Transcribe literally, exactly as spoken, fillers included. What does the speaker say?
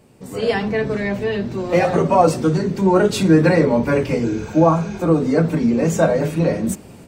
Sì, anche la coreografia del tour. E a proposito del tour, ci vedremo perché il quattro di aprile sarai a Firenze.